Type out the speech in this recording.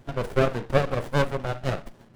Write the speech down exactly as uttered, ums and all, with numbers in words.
have a brother, brother, brother, my God.